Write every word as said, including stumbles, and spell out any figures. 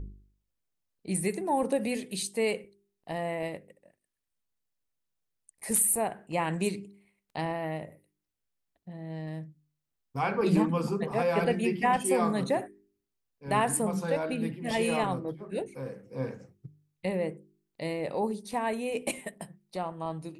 İzledim, orada bir işte e, kısa, yani bir e, e, Galiba ilham Yılmaz'ın alınacak ya da bir hayalindeki bir ders şeyi anlatıyor. alınacak, Evet, ders Yılmaz alınacak bir hayalindeki bir şeyi hikayeyi anlatıyor. anlatıyor. Evet, evet. Evet, e, o hikaye canlandırılıyor.